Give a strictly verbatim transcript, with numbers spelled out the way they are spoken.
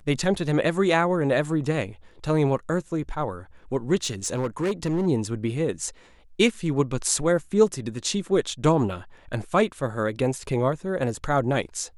They tempted him every hour and every day, telling him what earthly power, what riches, and what great dominions would be his, if he would but swear fealty to the chief witch Domna, and fight for her against King Arthur and his proud knights.